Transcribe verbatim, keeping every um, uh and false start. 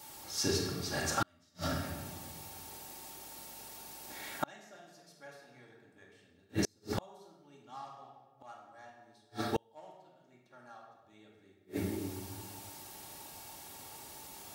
systems. That's Einstein. Einstein is expressing here the conviction that this supposedly novel quantum randomness will ultimately turn out to be of the